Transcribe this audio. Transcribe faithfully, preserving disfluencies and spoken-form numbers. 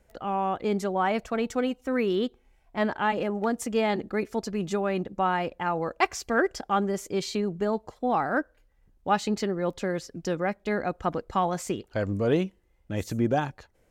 uh, in July of twenty twenty-three. And I am once again grateful to be joined by our expert on this issue, Bill Clark, Washington Realtors Director of Public Policy. Hi, everybody. Nice to be back.